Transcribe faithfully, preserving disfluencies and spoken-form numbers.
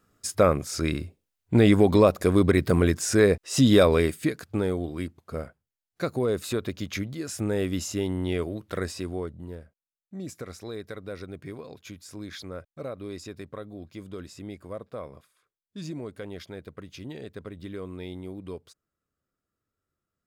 станции. На его гладко выбритом лице сияла эффектная улыбка. Какое все-таки чудесное весеннее утро сегодня. Мистер Слейтер даже напевал чуть слышно, радуясь этой прогулке вдоль семи кварталов. Зимой, конечно, это причиняет определенные неудобства.